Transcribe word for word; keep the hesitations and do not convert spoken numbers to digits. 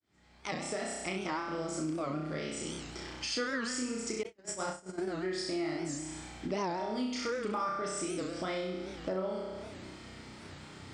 Excess and capitalism form of crazy. Sure seems to get this lesson and understands that only true democracy, the plain, that only,